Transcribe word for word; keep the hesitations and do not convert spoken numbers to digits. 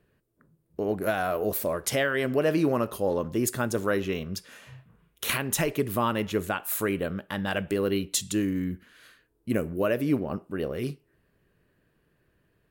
or uh, authoritarian, whatever you want to call them, these kinds of regimes can take advantage of that freedom and that ability to do, you know, whatever you want, really,